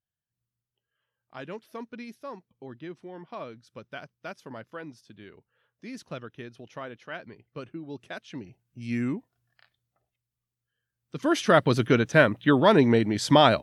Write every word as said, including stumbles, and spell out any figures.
I don't thumpity thump or give warm hugs, but that that's for my friends to do. These clever kids will try to trap me, but who will catch me? You? The first trap was a good attempt. Your running made me smile.